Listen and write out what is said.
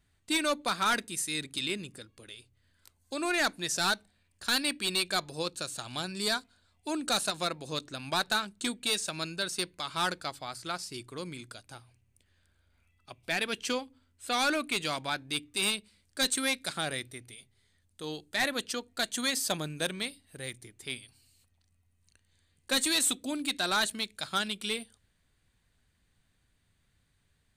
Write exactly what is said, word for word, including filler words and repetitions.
तीनों पहाड़ की सैर के लिए निकल पड़े। उन्होंने अपने साथ खाने पीने का बहुत सा सामान लिया। उनका सफर बहुत लंबा था क्योंकि समंदर से पहाड़ का फासला सैकड़ों मील का था। अब प्यारे बच्चों, सवालों के जवाब देखते हैं। कछुए कहाँ रहते थे? तो प्यारे बच्चों, कछुए समंदर में रहते थे। कछुए सुकून की तलाश में कहाँ निकले?